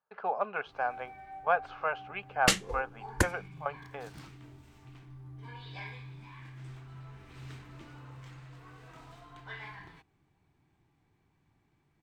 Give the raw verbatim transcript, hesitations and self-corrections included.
Critical understanding, let's first recap where the pivot point is.